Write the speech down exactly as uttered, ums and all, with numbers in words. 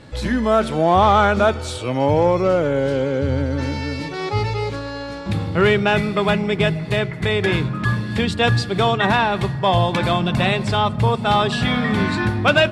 Too much wine, that's amore. Remember when we get there, baby, two steps, we're gonna have a ball. We're gonna dance off both our shoes. When they